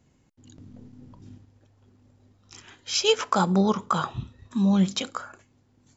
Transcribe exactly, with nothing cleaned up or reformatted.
сивка бурка мультик